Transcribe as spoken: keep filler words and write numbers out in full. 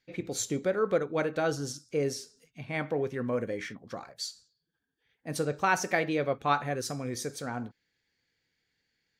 people stupider, but what it does is, is hamper with your motivational drives. And so the classic idea of a pothead is someone who sits around